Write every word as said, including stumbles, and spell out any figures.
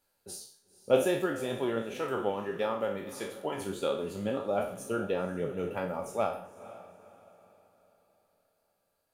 S- Let's say, for example, you're in the Sugar Bowl and you're down by maybe six points or so. There's a minute left. It's third down, and you have no timeouts left.